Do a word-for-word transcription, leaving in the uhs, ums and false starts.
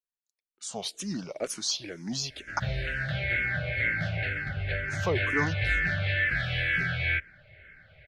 Son style associe la musique folklorique